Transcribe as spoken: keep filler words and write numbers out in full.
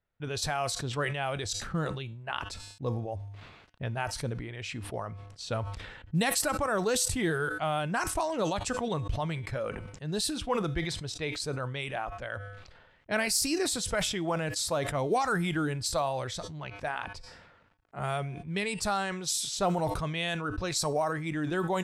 to this house because right now it is currently not livable. And that's going to be an issue for him. So next up on our list here, uh, not following electrical and plumbing code. And this is one of the biggest mistakes that are made out there. And I see this especially when it's like a water heater install or something like that. Um, many times someone will come in, replace a water heater. They're going